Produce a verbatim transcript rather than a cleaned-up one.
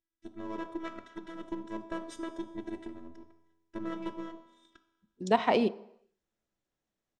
ده حقيقي.